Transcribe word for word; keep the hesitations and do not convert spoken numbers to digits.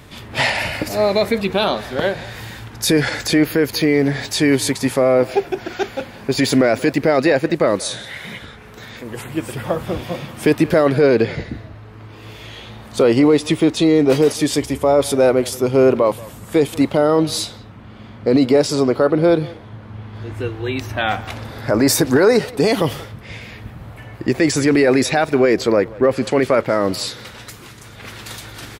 Uh, about fifty pounds, right? Two, two fifteen, two sixty-five. Let's do some math. fifty pounds, yeah, fifty pounds. Forget the carbon one. fifty pound hood. So he weighs two fifteen, the hood's two sixty-five, so that makes the hood about fifty pounds. Any guesses on the carbon hood? It's at least half. At least, really? Damn. You think it's gonna be at least half the weight, so like roughly twenty-five pounds.